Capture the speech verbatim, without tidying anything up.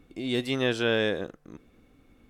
Jedine, že